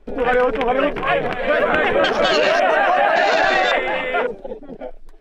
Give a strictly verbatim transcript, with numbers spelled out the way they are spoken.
Retour, allez, retour, allez, retour.